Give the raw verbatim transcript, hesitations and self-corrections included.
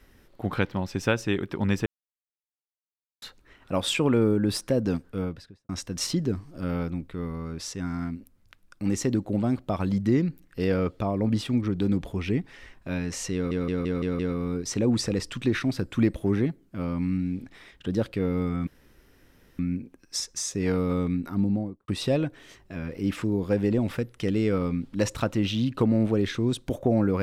Concrètement, c'est ça, c'est, on essaie. Alors sur le, le stade, euh, parce que c'est un stade seed, euh, donc euh, c'est un, on essaie de convaincre par l'idée et euh, par l'ambition que je donne au projet. Euh, c'est, euh, euh, euh, c'est là où ça laisse toutes les chances à tous les projets. Euh, je dois dire que euh, c'est euh, un moment crucial euh, et il faut révéler en fait quelle est euh, la stratégie, comment on voit les choses, pourquoi on le